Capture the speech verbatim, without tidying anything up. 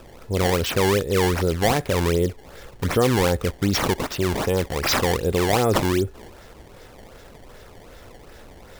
what I want to show you is a rack I made, a drum rack with these fifteen samples. So it allows you